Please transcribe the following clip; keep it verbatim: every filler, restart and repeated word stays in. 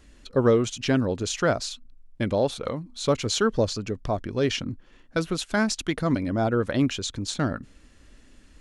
arose general distress, and also such a surplusage of population as was fast becoming a matter of anxious concern.